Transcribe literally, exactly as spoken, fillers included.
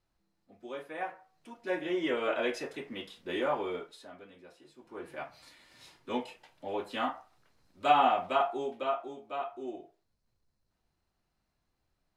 On pourrait faire toute la grille euh, avec cette rythmique. D'ailleurs, euh, c'est un bon exercice, vous pouvez le faire. Donc, on retient bas, bas, haut, bas, haut, bas, haut.